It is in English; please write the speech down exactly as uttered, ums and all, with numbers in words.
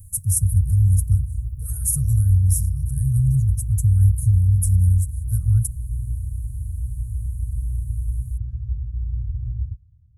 specific illness, but there are still other illnesses out there. You know, I mean, there's respiratory colds, and there's that aren't